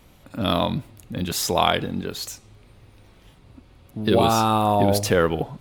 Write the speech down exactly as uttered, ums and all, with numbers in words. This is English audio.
um, and just slide and just. It wow. Was, it was terrible.